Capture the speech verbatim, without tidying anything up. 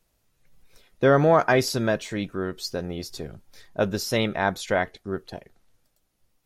There are more isometry groups than these two, of the same abstract group type.